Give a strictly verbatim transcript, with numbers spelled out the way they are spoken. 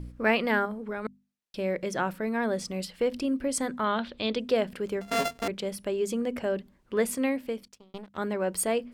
Right now, Romer Care is offering our listeners fifteen percent off and a gift with your purchase by using the code listener fifteen on their website,